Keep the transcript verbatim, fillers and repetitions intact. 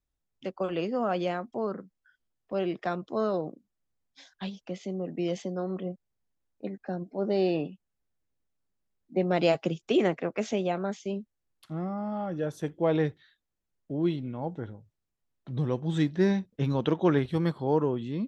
de colegio allá por, por el campo, ay, que se me olvide ese nombre, el campo de, de María Cristina, creo que se llama así. Ah, ya sé cuál es. Uy, no, pero no lo pusiste en otro colegio mejor, oye.